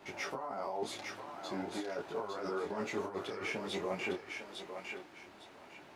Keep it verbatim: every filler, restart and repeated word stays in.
trials to get, or rather a bunch of rotations, a bunch of